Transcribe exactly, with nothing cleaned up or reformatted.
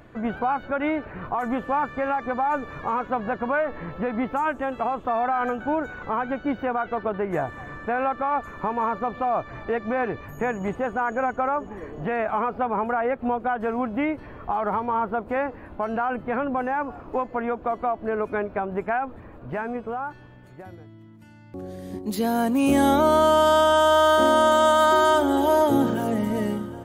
विश्वास करी और विश्वास केला के बाद अहाँ सब देखबै जे विशाल टेंट हाउस सहरा आनंदपुर अहाँ के की सेवा क के दैया। तै लऽ कऽ हम अहाँ सबसँ एक बेर फेर विशेष आग्रह करब जे अहाँ सब हमरा एक मौका जरूर दी और हम अहाँ सबके पंडाल केहन बनायब वो प्रयोग क के अपने लोकनि के हम दिखायब। जय मिथिला, जय मिथिला। जानिया